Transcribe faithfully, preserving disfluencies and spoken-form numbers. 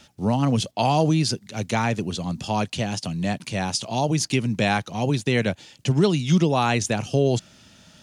Ron was always a, a guy that was on podcast, on Netcast, always giving back, always there to to really utilize that whole